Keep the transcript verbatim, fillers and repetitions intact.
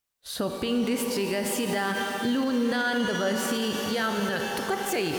Shopping district ꯑꯁꯤꯗ ꯂꯨ ꯅꯥꯟꯗꯕ ꯑꯁꯤ ꯌꯥꯝꯅ ꯇꯨꯀꯠꯆꯩ꯫